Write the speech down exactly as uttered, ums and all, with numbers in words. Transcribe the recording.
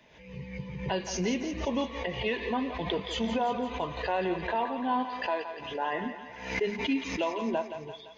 Als Nebenprodukt erhielt man unter Zugabe von Kaliumcarbonat kalten Leim den tiefblauen Lappen nicht.